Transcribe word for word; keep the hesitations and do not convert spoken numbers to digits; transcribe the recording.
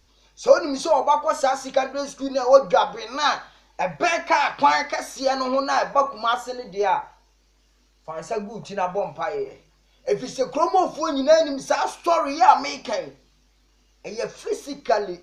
So ni so obakọ sa secondary school na wo dwabe na e beka kwan kase no ho na e bakuma ase ne de a fansa guti na bompaye efise kromofo nyina nim sa story ya mekan eye physically